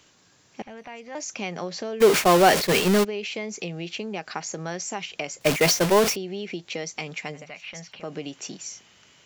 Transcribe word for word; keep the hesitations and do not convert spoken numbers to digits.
Advertisers can also look forward to innovations in reaching their customers such as addressable T V features and transactions capabilities.